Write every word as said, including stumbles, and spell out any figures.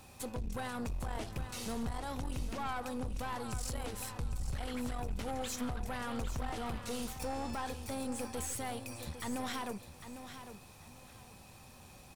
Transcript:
around the way. No matter who you are, ain't nobody safe. Ain't no rules from around the way. Don't be fooled by the things that they say. I know how to